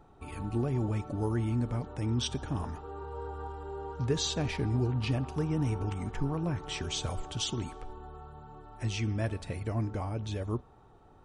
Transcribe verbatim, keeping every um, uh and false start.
and lay awake worrying about things to come. This session will gently enable you to relax yourself to sleep as you meditate on God's ever